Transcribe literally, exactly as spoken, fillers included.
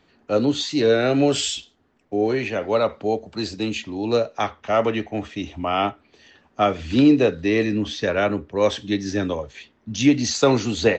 Anunciamos hoje, agora há pouco, o presidente Lula acaba de confirmar a vinda dele no Ceará no próximo dia dezenove, dia de São José.